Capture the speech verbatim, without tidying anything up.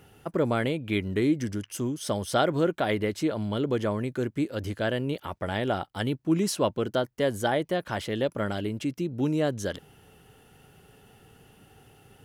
ह्याप्रमाणें गेंडई jujutsu संवसारभर कायद्याची अंमलबजावणी करपी अधिकाऱ्यांनी आपणायला आनी पुलीस वापरतात त्या जायत्या खाशेल्या प्रणालींची ती बुनयाद जाल्या.